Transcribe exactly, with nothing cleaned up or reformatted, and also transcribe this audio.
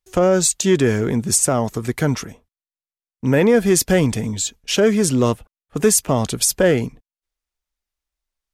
first studio in the south of the country. Many of his paintings show his love for this part of Spain.